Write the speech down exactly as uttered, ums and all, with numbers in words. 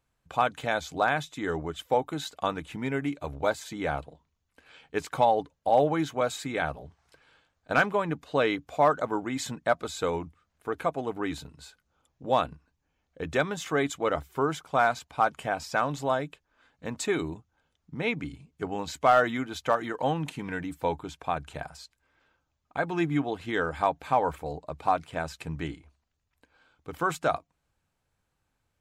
podcast last year which focused on the community of West Seattle. It's called Always West Seattle, and I'm going to play part of a recent episode for a couple of reasons. One, it demonstrates what a first-class podcast sounds like, and two, maybe it will inspire you to start your own community-focused podcast. I believe you will hear how powerful a podcast can be. But first up,